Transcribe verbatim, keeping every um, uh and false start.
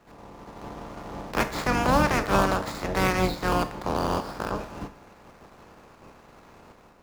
Почему ребенок себя ведет плохо?